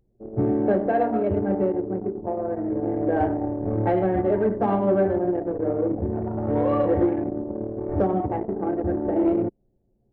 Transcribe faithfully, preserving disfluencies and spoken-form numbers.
So I started off getting my bed with my guitar, and uh, I learned every song Loretta Lynn ever wrote, every song Patsy Cline ever sang.